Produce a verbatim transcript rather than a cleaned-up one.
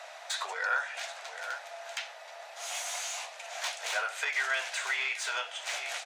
square, square. I gotta figure in three eighths of an inch.